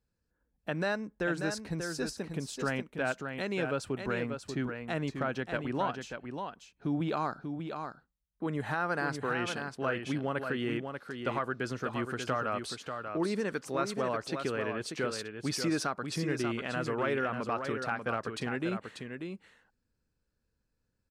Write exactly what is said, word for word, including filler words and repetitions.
And then there's, and then this, consistent there's this consistent constraint, constraint that any that of us would any bring us would to bring any project to that we launch. That we launch. Who we are. Who we are. When you have an, aspiration, have an aspiration, like we want to like create, create the Harvard Business Review for startups, for startups, or even if it's less well articulated, it's just it's we, just, see this opportunity, we see this opportunity, and as a writer, I'm about to attack that opportunity.